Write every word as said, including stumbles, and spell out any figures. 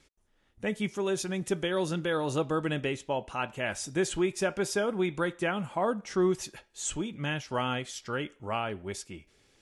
Thank you for listening to Barrels and Barrels, a Bourbon and Baseball podcast. This week's episode, we break down Hard Truth's Sweet Mash Rye Straight Rye Whiskey.